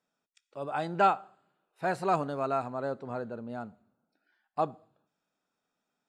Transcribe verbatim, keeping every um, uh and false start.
تو اب آئندہ فیصلہ ہونے والا ہے ہمارے اور تمہارے درمیان۔ اب